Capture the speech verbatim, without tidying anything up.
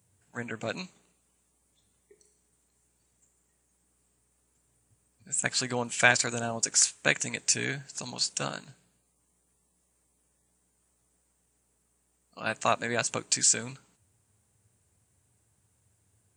render button. It's actually going faster than I was expecting it to. It's almost done. I thought maybe I spoke too soon.